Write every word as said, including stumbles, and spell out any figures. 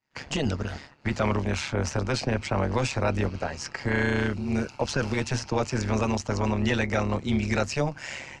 Dzień dobry. Witam również serdecznie. Przemek Woś, Radio Gdańsk. Obserwujecie sytuację związaną z tak zwaną nielegalną imigracją.